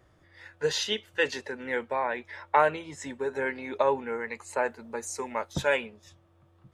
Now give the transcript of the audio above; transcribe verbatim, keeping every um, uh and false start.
The sheep fidgeted nearby, uneasy with their new owner and excited by so much change.